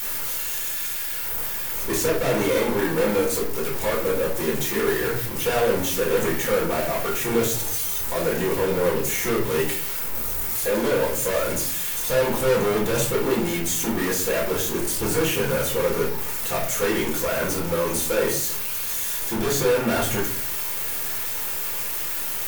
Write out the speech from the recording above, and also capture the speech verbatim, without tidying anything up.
Beset by the angry remnants of the Department of the Interior, and challenged at every turn by opportunists on their new homeworld of Sherblake and low on funds, Sam Corvo desperately needs to reestablish its position as one of the top trading clans in known space. To this end, Master